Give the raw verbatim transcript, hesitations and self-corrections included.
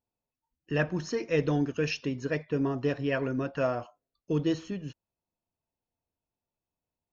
La poussée est donc rejetée directement derrière le moteur, au-dessus du